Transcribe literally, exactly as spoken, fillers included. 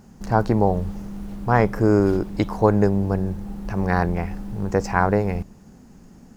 เช้ากี่โมงไม่คืออีกคนนึงมันทำงานไงมันจะเช้าได้ไง